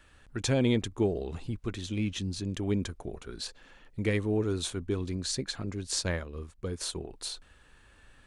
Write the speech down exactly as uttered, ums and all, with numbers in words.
Returning into Gaul, he put his legions into winter quarters, and gave orders for building six hundred sail of both sorts.